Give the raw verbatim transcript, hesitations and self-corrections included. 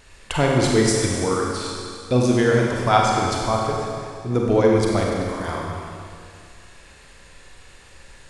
Time was wasted in words. Elzevir had the flask in his pocket, and the boy was biting the crown.